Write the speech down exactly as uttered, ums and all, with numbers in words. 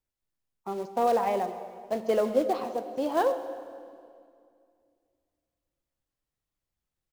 على مستوى العالم. فانت لو جيتي حسبتيها